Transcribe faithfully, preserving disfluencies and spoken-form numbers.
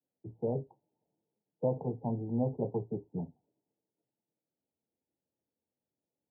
sept, quatre cent dix-neuf la possession.